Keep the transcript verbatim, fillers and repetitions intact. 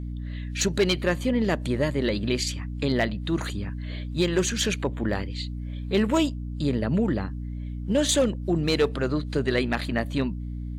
Su penetración en la piedad de la Iglesia, en la liturgia y en los usos populares, el buey y en la mula, no son un mero producto de la imaginación